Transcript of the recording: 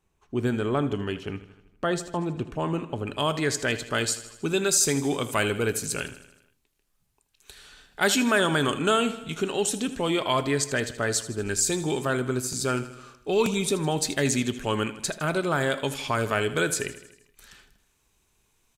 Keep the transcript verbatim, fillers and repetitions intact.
within the London region based on the deployment of an R D S database within a single availability zone. As you may or may not know, you can also deploy your R D S database within a single availability zone or use a multi-A Z deployment to add a layer of high availability.